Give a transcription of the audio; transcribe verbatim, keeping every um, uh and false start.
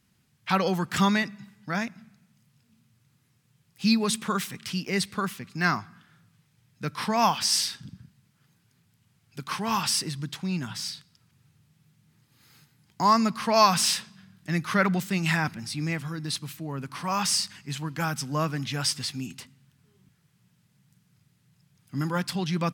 how to overcome it, right? He was perfect. He is perfect. Now, the cross, the cross is between us. On the cross, an incredible thing happens. You may have heard this before. The cross is where God's love and justice meet. Remember I told you about